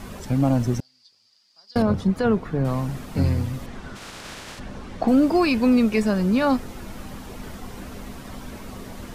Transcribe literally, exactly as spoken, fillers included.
살만한 세상이죠. 맞아요. 진짜로 그래요. 네. 음. 공구이공님께서는요.